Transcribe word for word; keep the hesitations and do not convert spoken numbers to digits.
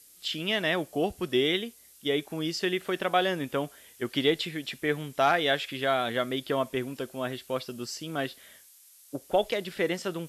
tinha, né, o corpo dele, e aí com isso ele foi trabalhando. Então, eu queria te, te perguntar, e acho que já, já meio que é uma pergunta com uma resposta do sim, mas o, qual que é a diferença de um